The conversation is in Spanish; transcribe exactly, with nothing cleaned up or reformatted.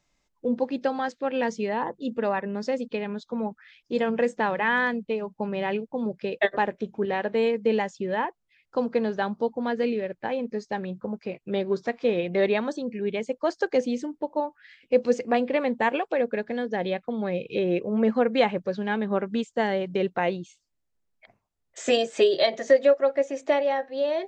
un poquito más por la ciudad y probar, no sé, si queremos como ir a un restaurante o comer algo como que particular de, de la ciudad, como que nos da un poco más de libertad y entonces también como que me gusta que deberíamos incluir ese costo que sí es un poco, eh, pues va a incrementarlo, pero creo que nos daría como eh, eh, un mejor viaje, pues una mejor vista de- del país. Sí, sí, entonces yo creo que sí estaría bien.